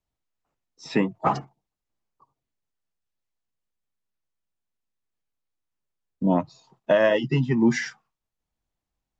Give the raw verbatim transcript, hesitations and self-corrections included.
Sim. Nossa. É, item de luxo.